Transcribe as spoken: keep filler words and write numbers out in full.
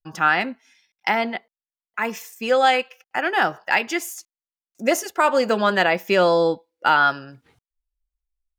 time. And I feel like, I don't know, I just, this is probably the one that I feel um,